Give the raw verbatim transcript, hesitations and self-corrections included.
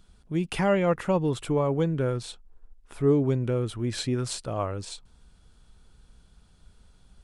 We carry our troubles to our windows. Through windows we see the stars.